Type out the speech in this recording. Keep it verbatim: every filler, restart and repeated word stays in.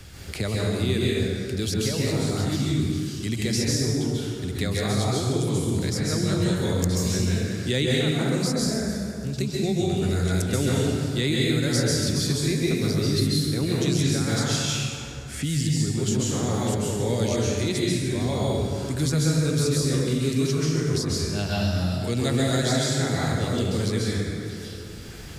aquela maneira que Deus quer usar aquilo, Ele quer ser outro, Ele quer usar as roupas, essa é uma coisa, né? E aí não tem como, na verdade. Então, e aí, na verdade, se você tenta fazer isso, é um desgaste físico, emocional, psicológico, espiritual, porque você está dando você que Deus não chegou para você. Quando na verdade você está, por exemplo,